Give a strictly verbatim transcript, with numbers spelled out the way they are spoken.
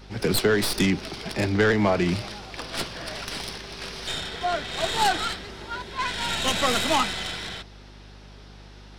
It was very steep and very muddy. Go further, come on.